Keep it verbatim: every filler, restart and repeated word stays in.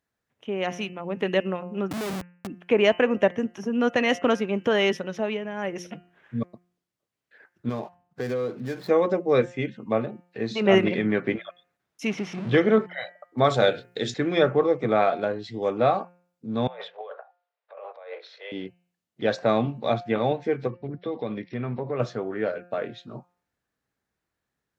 Que así, me hago entender, no, no, no quería preguntarte, entonces no tenías conocimiento de eso, no sabía nada de eso. No, no, pero yo si algo te puedo decir, ¿vale? Es Dime, a mí, dime. en mi opinión. Sí, sí, sí. Yo creo que, vamos a ver, estoy muy de acuerdo que la, la desigualdad no es buena para un país y, y hasta un, hasta llegado a un cierto punto condiciona un poco la seguridad del país, ¿no?